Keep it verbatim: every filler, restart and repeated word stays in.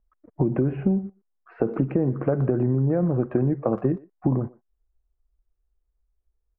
Au-dessous s'appliquait une plaque d'aluminium retenue par des boulons.